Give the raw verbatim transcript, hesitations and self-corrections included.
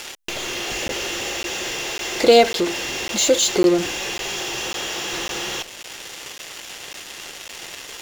Крепкий. Еще четыре.